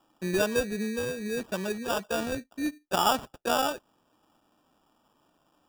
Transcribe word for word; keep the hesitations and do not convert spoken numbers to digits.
पंद्रहवें दिन में ये समझ में आता है कि कास्ट का